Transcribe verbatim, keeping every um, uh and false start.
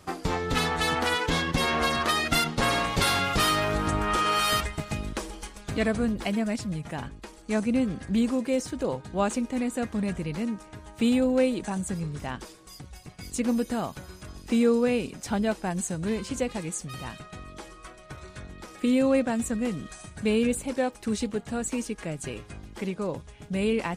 여러분 안녕하십니까? 여기는 미국의 수도 워싱턴에서 보내드리는 브이오에이 방송입니다. 지금부터 브이오에이 저녁 방송을 시작하겠습니다. 브이오에이 방송은 매일 새벽 두 시부터 세 시까지 그리고 매일 아침